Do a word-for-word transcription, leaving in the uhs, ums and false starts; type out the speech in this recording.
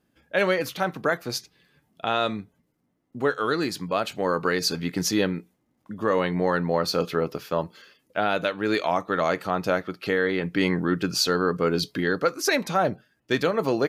Anyway, it's time for breakfast. Um, where Early's much more abrasive. You can see him growing more and more so throughout the film. Uh, that really awkward eye contact with Carrie and being rude to the server about his beer. But at the same time, they don't have a liquor